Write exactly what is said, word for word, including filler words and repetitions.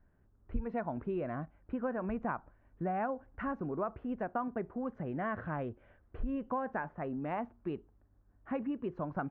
ที่ไม่ใช่ของพี่นะพี่ก็จะไม่จับแล้วถ้าสมมุติว่าพี่จะต้องไปพูดใส่หน้าใครพี่ก็จะใส่แมสปิดให้พี่ปิด สองถึงสาม